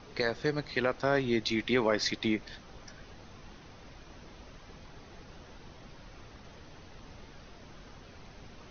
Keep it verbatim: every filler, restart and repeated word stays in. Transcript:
Cafe में खेला था ये G T A Y city.